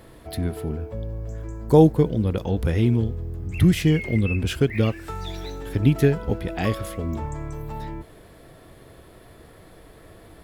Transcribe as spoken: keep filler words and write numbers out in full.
natuur voelen. Koken onder de open hemel, douchen onder een beschut dak, genieten op je eigen vlonder.